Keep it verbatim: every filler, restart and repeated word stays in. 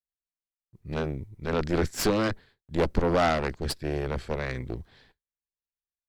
nella direzione di approvare questi referendum.